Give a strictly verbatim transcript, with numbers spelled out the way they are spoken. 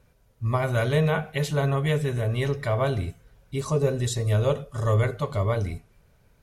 Magdalena es la novia de Daniel Cavalli, hijo del diseñador Roberto Cavalli.